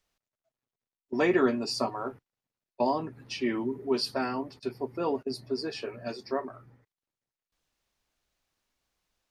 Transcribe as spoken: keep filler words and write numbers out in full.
Later in the summer, Bon Pachoo was found to fulfill his position as drummer.